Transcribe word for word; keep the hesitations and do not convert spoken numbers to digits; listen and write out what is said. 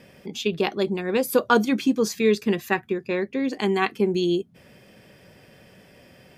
And she'd get like nervous. So other people's fears can affect your characters, and that can be